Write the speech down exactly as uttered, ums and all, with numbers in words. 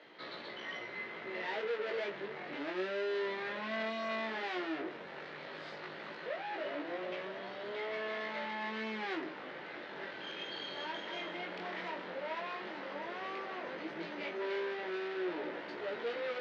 Algo huele aquí.